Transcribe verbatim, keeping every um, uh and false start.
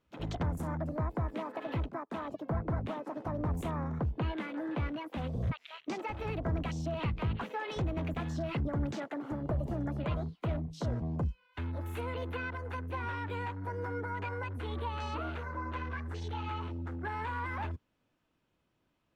이렇게 어서 우리 love love love 답은 하기 바빠 여기 what what what 답이 따윈 없어 날 만난다면 say 남자들이 보는 가시 헛소리는 난 그 자체 용을 조금 흔들리 든 맛이 ready to shoot 입술이 답은 같아 그 어떤 놈보다 멋지게